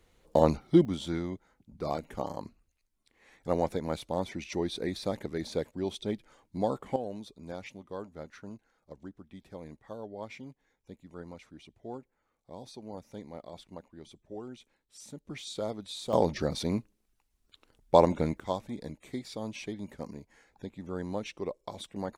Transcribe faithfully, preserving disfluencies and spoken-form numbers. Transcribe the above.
on hubazoo dot com. And I want to thank my sponsors, Joyce Asack of Asack Real Estate, Mark Holmes, National Guard veteran of Reaper Detailing and Power Washing. Thank you very much for your support. I also want to thank my Oscar Mike Rio supporters, Semper Savage Salad Dressing, Bottom Gun Coffee, and Cason Shaving Company. Thank you very much. Go to Oscar Mike